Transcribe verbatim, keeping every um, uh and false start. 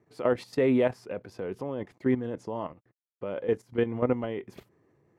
It's our Say Yes episode. It's only like three minutes long, but it's been one of my